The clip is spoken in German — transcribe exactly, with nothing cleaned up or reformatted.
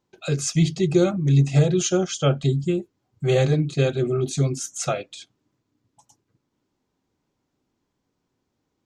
als wichtiger militärischer Stratege während der Revolutionszeit.